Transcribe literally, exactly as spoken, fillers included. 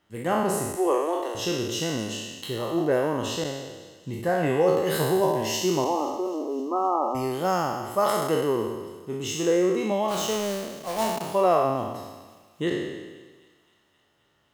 וגם בסיפור על מות אנשי בית שמש, כי ראו בארון השם, ניתן לראות איך עבור הפלישתים ארון השם אימה, עירה, פחד גדול, ובשביל היהודים ארון השם ארון ככל הארונות.